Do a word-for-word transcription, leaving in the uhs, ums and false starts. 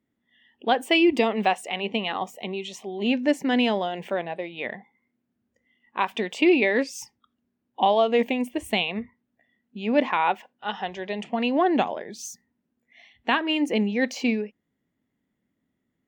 Let's say you don't invest anything else and you just leave this money alone for another year. After two years, all other things the same, you would have one hundred twenty-one dollars. That means in year two,